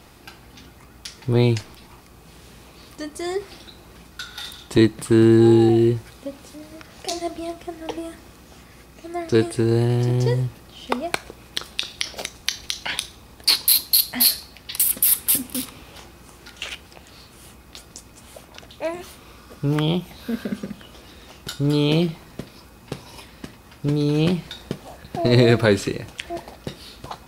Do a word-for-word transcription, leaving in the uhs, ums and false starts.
喂，滋滋，滋滋，滋滋，看那边，看那边，看那边，滋滋，滋滋，谁呀？啊啊嗯，你，你，你，嘿嘿，拍谁？